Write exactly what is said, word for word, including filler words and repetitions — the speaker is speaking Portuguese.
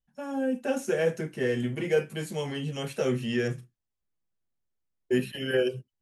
Ai, tá certo, Kelly. Obrigado por esse momento de nostalgia. Deixa eu ver.